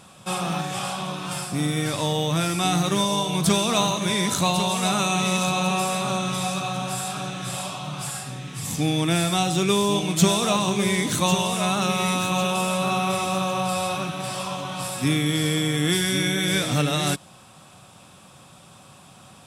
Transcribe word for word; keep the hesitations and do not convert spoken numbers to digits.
اوه محروم تو را میخوانم، خون مظلوم تو را میخوانم. دی